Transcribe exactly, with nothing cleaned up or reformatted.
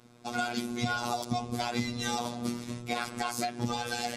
Habrá limpiado con cariño, que hasta se puede